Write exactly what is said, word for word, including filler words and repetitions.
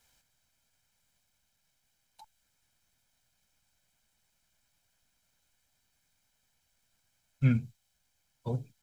嗯。好。